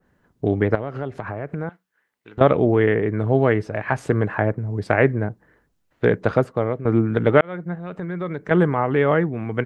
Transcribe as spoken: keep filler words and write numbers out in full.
وبيتوغّل في حياتنا لدر وإن هو يس يحسّن من حياتنا ويساعدنا في اتخاذ قراراتنا ل لدرجة إن إحنا دلوقتي بنقدر نتكلّم مع الAI وما